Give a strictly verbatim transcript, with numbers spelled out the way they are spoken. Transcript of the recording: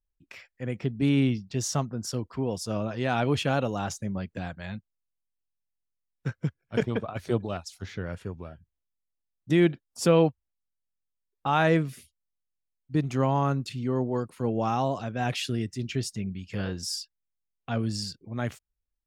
and it could be just something so cool. So yeah, I wish I had a last name like that, man. I feel I feel blessed for sure. I feel blessed, dude. So I've been drawn to your work for a while. I've actually, it's interesting because I was when I